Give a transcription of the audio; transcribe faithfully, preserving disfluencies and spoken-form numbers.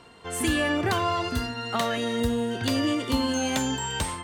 เสียงร้องอ่อยอีเอียง